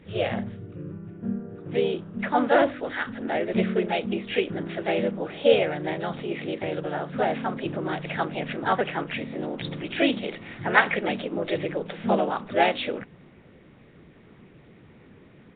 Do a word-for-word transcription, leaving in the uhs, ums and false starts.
Yeah. The converse will happen, though, that if we make these treatments available here and they're not easily available elsewhere, some people might come here from other countries in order to be treated, and that could make it more difficult to follow up their children.